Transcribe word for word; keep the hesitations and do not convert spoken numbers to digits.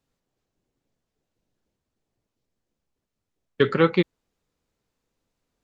Yo creo que